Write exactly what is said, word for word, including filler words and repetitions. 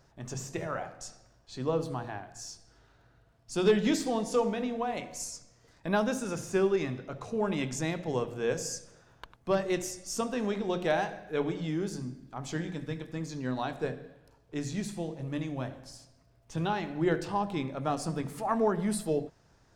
and to stare at. She loves my hats. So they're useful in so many ways. And now this is a silly and a corny example of this, but it's something we can look at that we use, and I'm sure you can think of things in your life that is useful in many ways. Tonight we are talking about something far more useful